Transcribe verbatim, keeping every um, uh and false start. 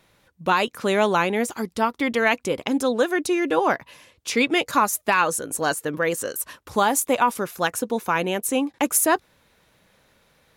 Byte Clear aligners are doctor-directed and delivered to your door. Treatment costs thousands less than braces. Plus, they offer flexible financing, accept